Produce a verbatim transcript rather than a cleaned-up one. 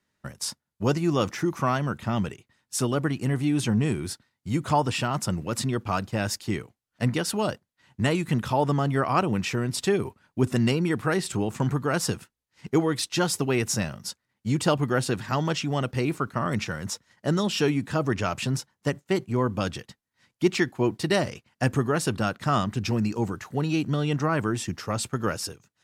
Whether you love true crime or comedy, celebrity interviews or news, you call the shots on what's in your podcast queue. And guess what? Now you can call them on your auto insurance too with the Name Your Price tool from Progressive. It works just the way it sounds. You tell Progressive how much you want to pay for car insurance, and they'll show you coverage options that fit your budget. Get your quote today at Progressive dot com to join the over twenty-eight million drivers who trust Progressive.